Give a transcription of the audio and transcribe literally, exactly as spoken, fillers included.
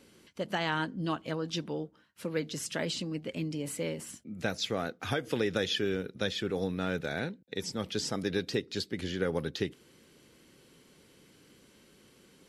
that they are not eligible for registration with the N D S S. That's right. Hopefully they should they should all know that. It's not just something to tick just because you don't want to tick.